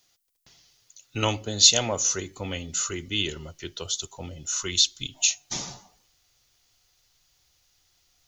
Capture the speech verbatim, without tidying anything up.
Non pensiamo a free come in free beer, ma piuttosto come in free speech.